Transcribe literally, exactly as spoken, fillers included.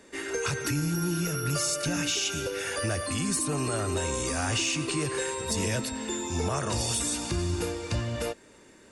Атыния блестящий, написано на ящике Дед Мороз.